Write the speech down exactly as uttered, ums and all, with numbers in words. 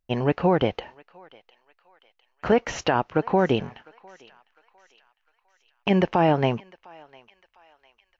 In recorded. Click Stop Recording. In the file name